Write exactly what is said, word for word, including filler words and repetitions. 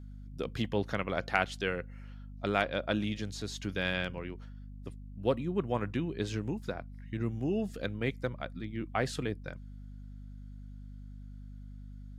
the people kind of attach their allegiances to them, or you the, what you would want to do is remove that. You remove and make them, you isolate them.